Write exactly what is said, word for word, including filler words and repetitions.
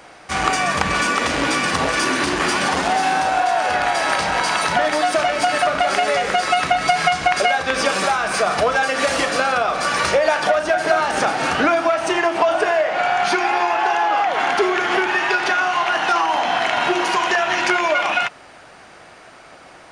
Mais vous savez, c'est pas terminé. La deuxième place, on a les Kepler. Et la troisième place, le voici le Français. Je veux entendre tout le public de Cahors maintenant pour son dernier tour.